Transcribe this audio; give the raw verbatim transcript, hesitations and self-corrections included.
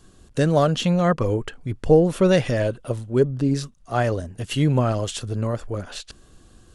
Then launching our boat, we pulled for the head of Whidbey's Island, a few miles to the northwest.